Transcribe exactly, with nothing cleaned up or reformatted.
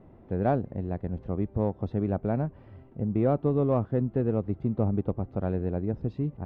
catedral, en la que nuestro obispo José Vilaplana envió a todos los agentes de los distintos ámbitos pastorales de la diócesis